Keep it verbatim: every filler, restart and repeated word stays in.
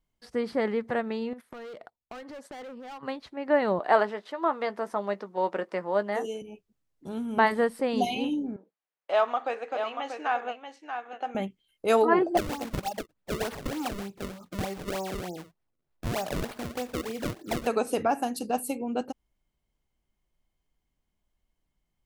Stitch ali, pra mim, foi onde a série realmente me ganhou. Ela já tinha uma ambientação muito boa pra terror, né? Sim. Uhum. Mas assim. Nem... É uma coisa que eu é nem imaginava, nem imaginava também. Eu, mas... eu gostei muito, mas eu. É, eu gostei preferida, mas eu gostei bastante da segunda